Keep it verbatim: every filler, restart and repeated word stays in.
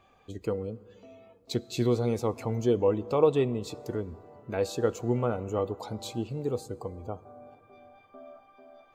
일 경우엔, 즉 지도상에서 경주에 멀리 떨어져 있는 일식들은 날씨가 조금만 안 좋아도 관측이 힘들었을 겁니다.